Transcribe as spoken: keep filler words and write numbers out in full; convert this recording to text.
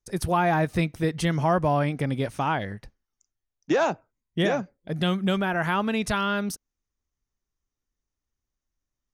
It's why I think that Jim Harbaugh ain't going to get fired. Yeah. Yeah. yeah. No, no matter how many times